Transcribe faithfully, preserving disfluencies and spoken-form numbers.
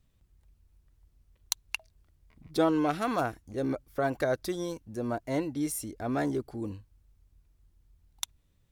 John Mahama yɛ frankatonyi dze ma N D C amanyɛkuw no.